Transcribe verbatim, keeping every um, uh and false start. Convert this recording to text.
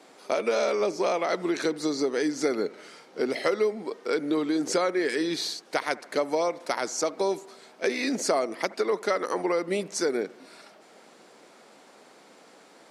أنا اللي صار عمري خمسة وسبعين سنة، الحلم إنه الإنسان يعيش تحت كفر، تحت سقف. أي إنسان حتى لو كان عمره مئة سنة